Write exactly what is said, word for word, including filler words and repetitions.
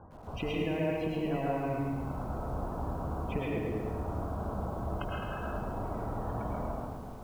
J nineteen L J.